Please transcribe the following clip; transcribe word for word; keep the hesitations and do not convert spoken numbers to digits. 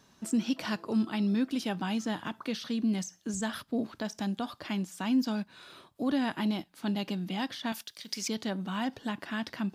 Das ist ein Hickhack um ein möglicherweise abgeschriebenes Sachbuch, das dann doch keins sein soll, oder eine von der Gewerkschaft kritisierte Wahlplakatkampagne